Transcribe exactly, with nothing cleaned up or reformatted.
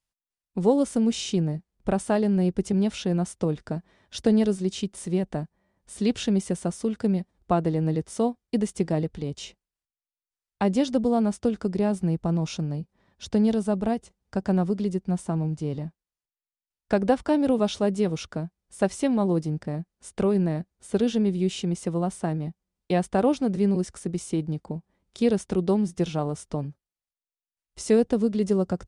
Волосы мужчины, просаленные и потемневшие настолько, что не различить цвета, слипшимися сосульками падали на лицо и достигали плеч. Одежда была настолько грязной и поношенной, что не разобрать, как она выглядит на самом деле. Когда в камеру вошла девушка, совсем молоденькая, стройная, с рыжими вьющимися волосами, и осторожно двинулась к собеседнику, Кира с трудом сдержала стон. Все это выглядело как